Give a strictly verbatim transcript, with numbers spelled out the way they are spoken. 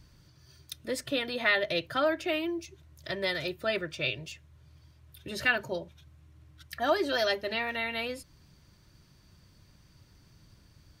This candy had a color change and then a flavor change, which is kind of cool. I always really like the Nar Nar Nays.